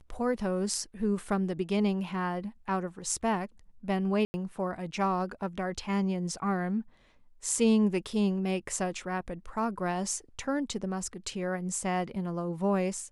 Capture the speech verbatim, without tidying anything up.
Porthos, who from the beginning had, out of respect, been waiting for a jog of D'Artagnan's arm, seeing the king make such rapid progress, turned to the musketeer and said in a low voice,